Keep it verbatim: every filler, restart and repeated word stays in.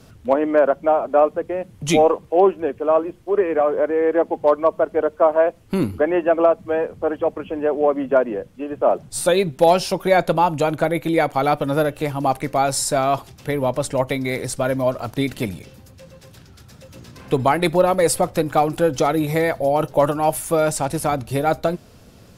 मुहिम में रखना डाल सकें। और फौज ने फिलहाल इस पूरे एरिया को कॉर्डन ऑफ करके रखा है। घने जंगलात में सर्च ऑपरेशन जो है वो अभी जारी है। जी विशाल। सईद, बहुत शुक्रिया तमाम जानकारी के लिए। आप हालात पर नजर रखें, हम आपके पास फिर वापस लौटेंगे इस बारे में और अपडेट के लिए। तो बांडीपुरा में इस वक्त एनकाउंटर जारी है और कॉर्डन ऑफ, साथ ही साथ घेरा तंग